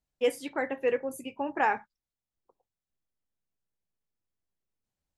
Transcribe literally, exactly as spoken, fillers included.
Esse de quarta-feira eu consegui comprar.